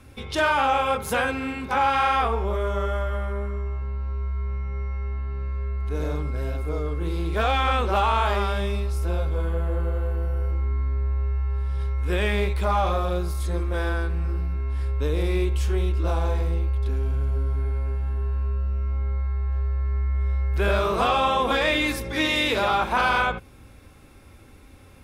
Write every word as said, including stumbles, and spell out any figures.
Jobs and power, they'll never realize the hurt they cause to men they treat like dirt. They'll always be a happy